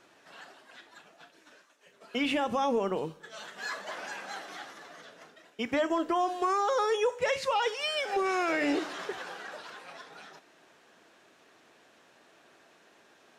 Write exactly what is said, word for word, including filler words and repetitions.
E já apavorou. E perguntou, mãe, o que é isso aí, mãe?